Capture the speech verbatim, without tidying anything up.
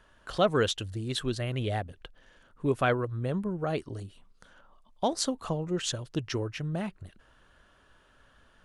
Cleverest of these was Annie Abbott, who, if I remember rightly, also called herself the Georgia Magnet.